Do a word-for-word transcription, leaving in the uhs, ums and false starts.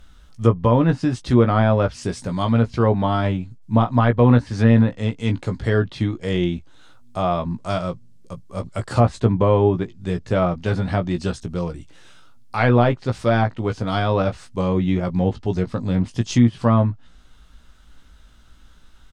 the bonuses to an I L F system, I'm going to throw my, my, my bonuses in, in, in compared to a, um, a, a, a custom bow that, that uh, doesn't have the adjustability. I like the fact with an I L F bow, you have multiple different limbs to choose from.